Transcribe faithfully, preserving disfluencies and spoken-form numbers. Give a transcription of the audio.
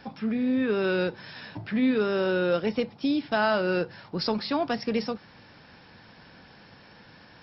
Plus, euh, plus euh, réceptif à, euh, aux sanctions, parce que les sanctions